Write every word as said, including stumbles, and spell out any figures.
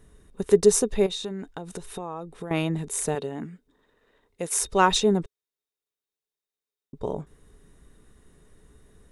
With the dissipation of the fog, rain had set in. Its splashing about